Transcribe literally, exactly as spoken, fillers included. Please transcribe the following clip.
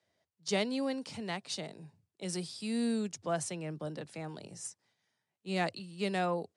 Genuine connection is a huge blessing in blended families. Yeah, you know,